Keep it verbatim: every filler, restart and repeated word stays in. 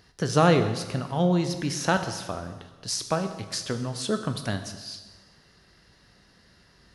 Desires can always be satisfied despite external circumstances.